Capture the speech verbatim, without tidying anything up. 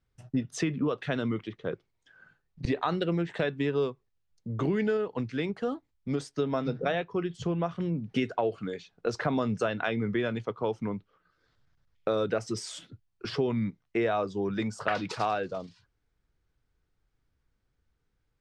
die C D U hat keine Möglichkeit. Die andere Möglichkeit wäre, Grüne und Linke, müsste man eine Dreierkoalition machen, geht auch nicht. Das kann man seinen eigenen Wählern nicht verkaufen und äh, das ist schon eher so linksradikal dann.